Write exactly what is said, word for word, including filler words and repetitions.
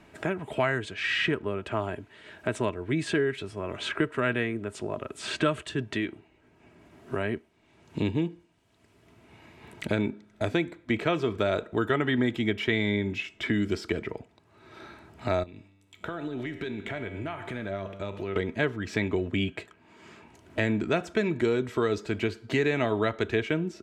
that requires a shitload of time. That's a lot of research. That's a lot of script writing. That's a lot of stuff to do, right? Mm-hmm. And I think because of that, we're going to be making a change to the schedule. Um, currently, we've been kind of knocking it out, uploading every single week. And that's been good for us to just get in our repetitions